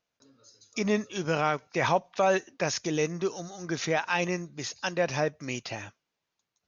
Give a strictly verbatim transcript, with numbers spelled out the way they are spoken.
Innen überragt der Hauptwall das Gelände um ungefähr einen bis anderthalb Meter.